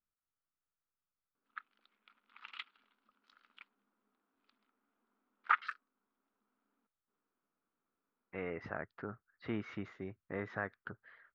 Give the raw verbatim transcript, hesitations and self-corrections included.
Exacto. Sí, sí, sí, exacto.